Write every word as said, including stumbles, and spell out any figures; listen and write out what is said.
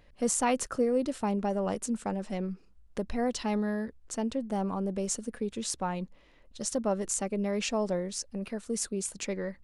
his sights clearly defined by the lights in front of him. The paratimer centered them on the base of the creature's spine, just above its secondary shoulders, and carefully squeezed the trigger.